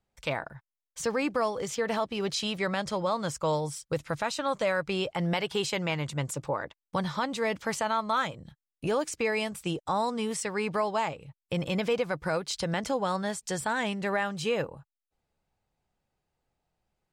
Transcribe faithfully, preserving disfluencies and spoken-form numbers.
care. Cerebral is here to help you achieve your mental wellness goals with professional therapy and medication management support. one hundred percent online. You'll experience the all-new Cerebral Way, an innovative approach to mental wellness designed around you.